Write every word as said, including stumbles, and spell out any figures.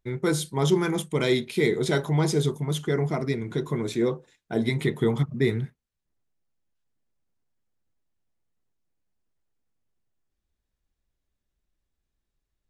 Mm, Pues más o menos por ahí que, o sea, ¿cómo es eso? ¿Cómo es cuidar un jardín? Nunca he conocido a alguien que cuide un jardín.